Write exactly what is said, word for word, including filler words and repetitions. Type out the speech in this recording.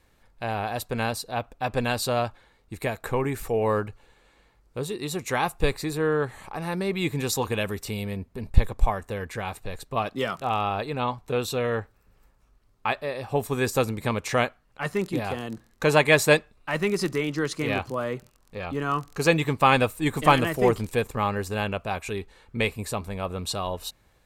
uh, Espinosa, Epinesa. You've got Cody Ford. Those are, these are draft picks. These are maybe you can just look at every team and, and pick apart their draft picks. But yeah, uh, you know, those are. I uh, hopefully this doesn't become a trend. I think you yeah. can, because I guess that I think it's a dangerous game yeah. to play. Yeah, you know, because then you can find the you can find and, the and fourth think, and fifth rounders that end up actually making something of themselves.